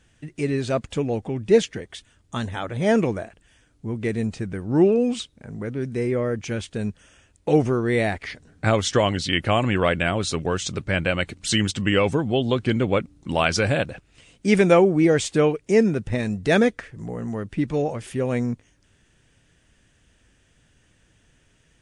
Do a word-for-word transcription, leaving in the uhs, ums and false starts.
It is up to local districts on how to handle that. We'll get into the rules and whether they are just an overreaction. How strong is the economy right now as the worst of the pandemic seems to be over? We'll look into what lies ahead. Even though we are still in the pandemic, more and more people are feeling